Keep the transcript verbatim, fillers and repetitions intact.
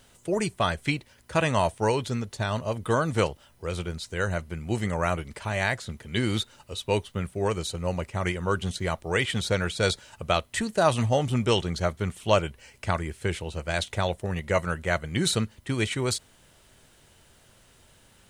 forty-five feet, cutting off roads in the town of Guerneville. Residents there have been moving around in kayaks and canoes. A spokesman for the Sonoma County Emergency Operations Center says about two thousand homes and buildings have been flooded. County officials have asked California Governor Gavin Newsom to issue a